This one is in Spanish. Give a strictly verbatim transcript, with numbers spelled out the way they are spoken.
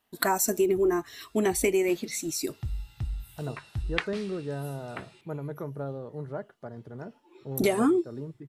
casa tienes una, una serie de ejercicios. Ah, no. Yo tengo ya... Bueno, me he comprado un rack para entrenar. Un ¿Ya? rack olímpico